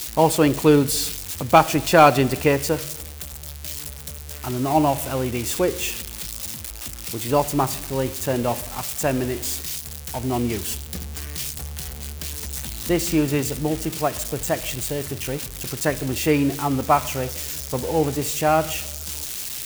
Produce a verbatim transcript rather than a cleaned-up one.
Also includes a battery charge indicator and an on-off L E D switch, which is automatically turned off after ten minutes of non-use. This uses multiplex protection circuitry to protect the machine and the battery from over-discharge